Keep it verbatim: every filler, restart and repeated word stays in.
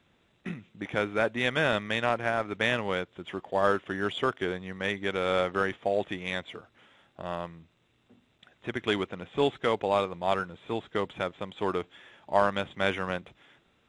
because that D M M may not have the bandwidth that's required for your circuit, and you may get a very faulty answer. Um, typically with an oscilloscope, a lot of the modern oscilloscopes have some sort of R M S measurement